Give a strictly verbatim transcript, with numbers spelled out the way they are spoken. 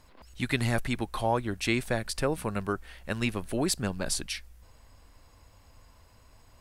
You can have people call your J FAX telephone number and leave a voicemail message.